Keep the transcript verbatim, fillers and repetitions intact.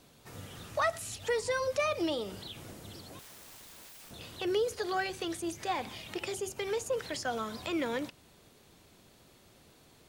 What's presumed dead mean? It means the lawyer thinks he's dead because he's been missing for so long and no one